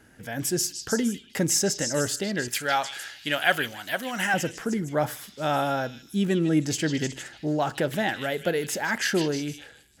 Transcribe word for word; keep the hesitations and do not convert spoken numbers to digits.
events is pretty consistent or standard throughout, you know, everyone. Everyone has a pretty rough, uh, evenly distributed luck event, right? But it's actually